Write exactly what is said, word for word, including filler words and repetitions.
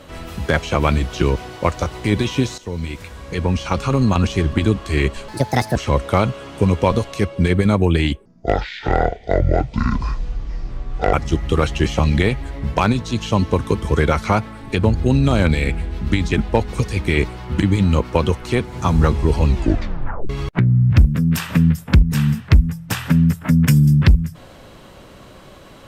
ব্যবসা বাণিজ্য অর্থাৎ এদেশের শ্রমিক এবং সাধারণ মানুষের বিরুদ্ধে যুক্তরাষ্ট্র সরকার কোনো পদক্ষেপ নেবে না বলেই আশা আমাদের। আর যুক্তরাষ্ট্রের সঙ্গে বাণিজ্যিক সম্পর্ক ধরে রাখা এবং উন্নয়নে বীজের পক্ষ থেকে বিভিন্ন পদক্ষেপ আমরা গ্রহণ করি।